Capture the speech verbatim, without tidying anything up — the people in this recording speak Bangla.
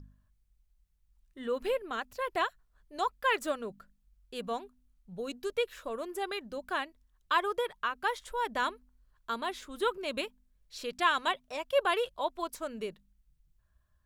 লোভের মাত্রাটা ন্যক্কারজনক এবং বৈদ্যুতিক সরঞ্জামের দোকান আর ওদের আকাশছোঁয়া দাম আমার সুযোগ নেবে সেটা আমার একেবারেই অপছন্দের।